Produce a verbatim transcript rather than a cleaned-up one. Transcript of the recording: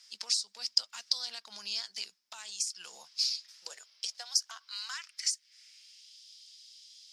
y por supuesto a toda la comunidad de País Lobo. Bueno, estamos a martes